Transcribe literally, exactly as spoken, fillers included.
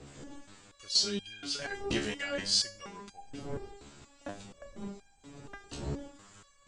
procedures and giving a signal report.